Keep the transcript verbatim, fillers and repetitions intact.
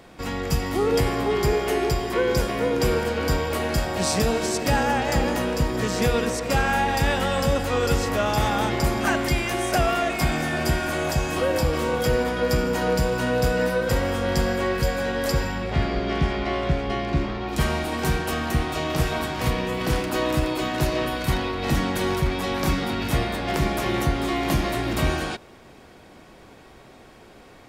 Cause you're the sky, cause you're the sky for the star. I think saw